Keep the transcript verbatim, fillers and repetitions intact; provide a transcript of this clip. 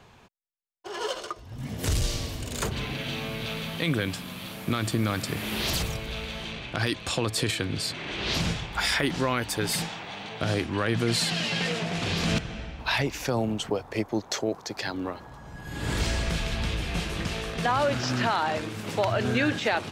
England, nineteen ninety. I hate politicians. I hate rioters. I hate ravers. I hate films where people talk to camera. Now it's time for a new chapter